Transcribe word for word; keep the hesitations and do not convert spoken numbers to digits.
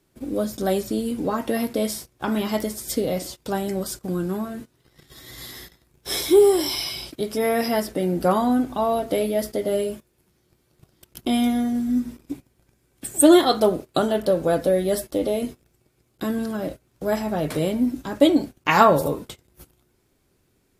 was lazy. Why do I have to, I mean, I had to explain what's going on. Your girl has been gone all day yesterday. And feeling of the, under the weather yesterday. I mean, like, where have I been? I've been out.